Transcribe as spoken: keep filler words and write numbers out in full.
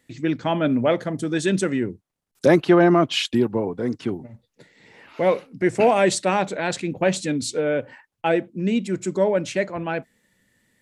Willkommen. Welcome to this interview. Thank you very much, dear Bo. Thank you. Well, before I start asking questions, uh, I need you to go and check on my